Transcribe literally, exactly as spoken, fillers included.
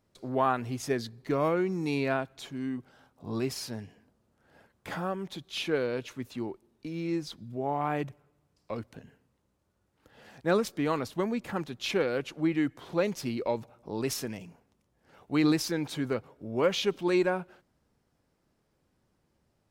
one, he says, go near to listen. Come to church with your ears wide open. Now, let's be honest. When we come to church, we do plenty of listening. We listen to the worship leader